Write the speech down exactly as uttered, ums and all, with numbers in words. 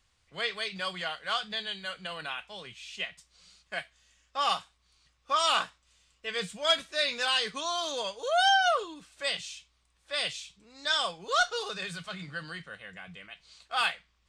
Wait, wait, no, we are. No, no, no, no, no, we're not. Holy shit. Oh, oh. If it's one thing that I, ooh, ooh, fish, fish, no, woo, there's a fucking Grim Reaper here, goddammit. Alright,